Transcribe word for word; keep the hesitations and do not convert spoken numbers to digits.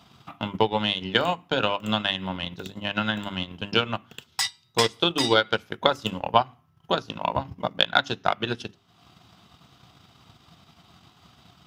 un poco meglio, però non è il momento, signori, non è il momento. Un giorno costo due, perfetto, quasi nuova, quasi nuova, va bene, accettabile, accettabile.